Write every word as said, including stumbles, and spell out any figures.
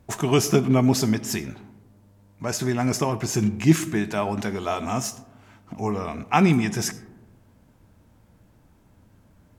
aufgerüstet und dann musst du mitziehen. Weißt du, wie lange es dauert, bis du ein GIF-Bild da runtergeladen hast? Oder ein animiertes